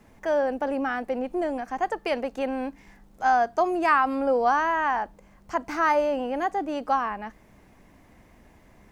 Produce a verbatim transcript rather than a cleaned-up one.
เกินปริมาณไปนิดนึงอะค่ะถ้าจะเปลี่ยนไปกินต้มยำหรือว่าผัดไทยอย่างงี้ก็น่าจะดีกว่านะ